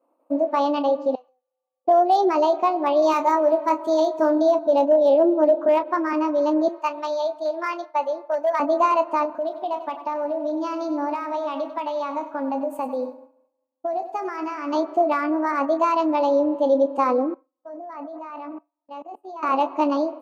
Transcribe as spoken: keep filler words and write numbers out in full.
பயனடைகிறது. டோவே மலைகள் வழியாக ஒரு பத்தியை தோண்டிய பிறகு எழும் ஒரு குழப்பமான விலங்கின் தன்மையை தீர்மானிப்பதில் பொது அதிகாரத்தால் குறிப்பிடப்பட்ட ஒரு விஞ்ஞானி நோராவை அடிப்படையாக கொண்டது சதி. பொருத்தமான அனைத்து இராணுவ அதிகாரங்களையும் தெரிவித்தாலும் பொது அதிகாரம் இரகசிய அரக்கனை